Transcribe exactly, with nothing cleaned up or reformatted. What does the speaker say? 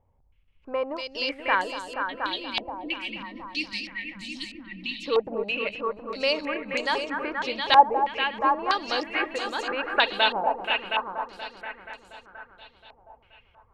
ਮੈਨੂੰ ਇਸ ਸਾਲ ਛੋਟ ਮਿਲੀ ਹੈ। ਮੈਂ ਹੁਣ ਬਿਨਾਂ ਕਿਸੇ ਚਿੰਤਾ ਦੇ ਦੁਨੀਆ ਮਰਜ਼ੀ ਫਿਲਮਾਂ ਦੇਖ ਸਕਦਾ ਹਾਂ।